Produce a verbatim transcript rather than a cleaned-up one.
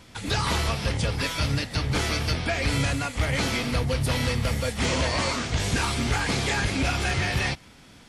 No, I'll let you live a little bit with the pain that I bring. You know it's only the beginning. Not right, get nothing in it.